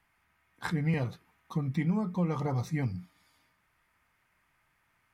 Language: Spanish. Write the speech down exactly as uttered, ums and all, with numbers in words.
Genial. Continúa con la grabación.